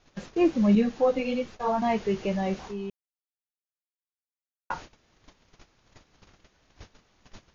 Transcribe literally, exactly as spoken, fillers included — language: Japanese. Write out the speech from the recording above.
スペースも有効的に使わないといけないし、